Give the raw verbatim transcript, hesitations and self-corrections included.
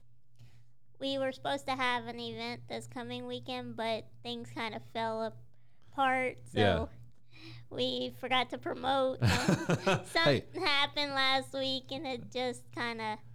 We were supposed to have an event this coming weekend, but things kind of fell apart, so yeah. we forgot to promote. Something hey. happened last week, and it just kind of